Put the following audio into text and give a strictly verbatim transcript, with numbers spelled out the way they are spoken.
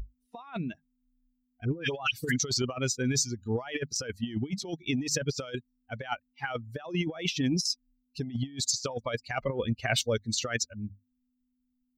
fun. And really like for interested about us, then this is a great episode for you. We talk in this episode about how valuations can be used to solve both capital and cash flow constraints. And